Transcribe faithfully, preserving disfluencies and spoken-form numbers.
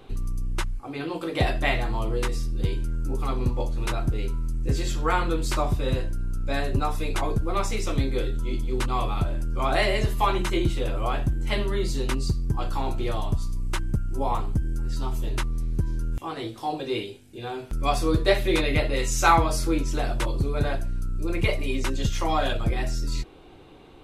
I mean, I'm not going to get a bed, am I, realistically? What kind of unboxing would that be? There's just random stuff here. Bed, nothing. I, when I see something good, you, you'll know about it. Right, here's a funny t-shirt, right? ten reasons I can't be arsed. One, it's nothing. Funny, comedy, you know? Right, so we're definitely going to get this Sour Sweets letterbox. We're going to we're gonna get these and just try them, I guess. It's